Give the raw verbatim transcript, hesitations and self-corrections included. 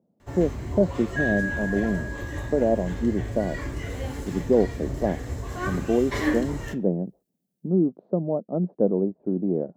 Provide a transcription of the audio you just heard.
Chris pressed his hand on the wing, spread out on either side. With a jolt they flapped, and the boy's strange conveyance moved somewhat unsteadily through the air.